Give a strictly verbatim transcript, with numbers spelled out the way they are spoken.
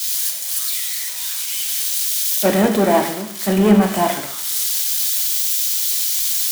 Per a aturar-lo calia matar-lo.